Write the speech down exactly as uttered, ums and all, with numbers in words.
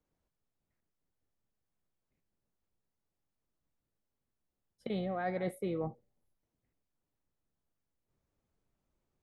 Sí, o agresivo.